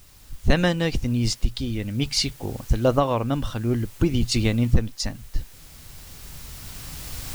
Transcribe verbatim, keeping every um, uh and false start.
Tamanagt n yiztikiyen Miksiku tella d aɣrem amexlul n wid yettganin tamettant.